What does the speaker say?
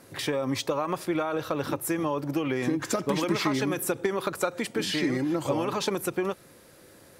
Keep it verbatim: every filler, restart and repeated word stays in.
כשהמשטרה מפעילה עליך לחצים מאוד גדולים, קצת פשפשים. אומרים לך שמצפים לך קצת פשפשים, נכון. אומרים לך שמצפים לך...